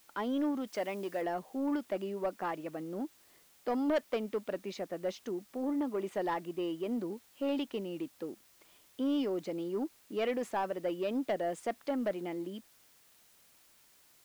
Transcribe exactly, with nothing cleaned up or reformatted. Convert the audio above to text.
ಐನೂರು ಚರಂಡಿಗಳ ಹೂಳು ತೆಗೆಯುವ ಕಾರ್ಯವನ್ನು ತೊಂಬತ್ತೆಂಟು ಪ್ರತಿಶತದಷ್ಟು ಪೂರ್ಣಗೊಳಿಸಲಾಗಿದೆ ಎಂದು ಹೇಳಿಕೆ ನೀಡಿತ್ತು. ಈ ಯೋಜನೆಯು ಎರಡು ಸಾವಿರದ ಎಂಟರ ಸೆಪ್ಟೆಂಬರಿನಲ್ಲಿ